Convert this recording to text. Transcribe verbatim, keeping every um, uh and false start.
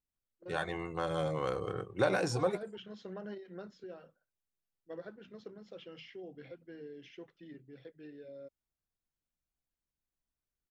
يعني ما لا لا انا ما الزمالك. بحبش ناصر منهي المنسي يعني. ما بحبش ناصر منسي عشان الشو، بيحب الشو كتير، بيحب